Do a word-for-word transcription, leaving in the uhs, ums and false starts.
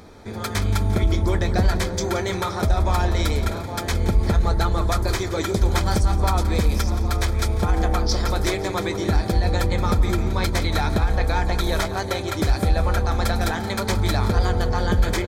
ගොඩ ගලන් ජුවනේ මහදවාලේ හැමදාම වග කිව යුතු මහ සභාවේ පාට පක්ෂ හැම දෙයකම බෙදිලා ඉල්ලගන්නේ මාපි උම්මයි තලිලා ගාට ගාට ගිය රට දැගිදිලා කෙලවන තම දඟලන්නේම තොපිලා තලන්න තලන්න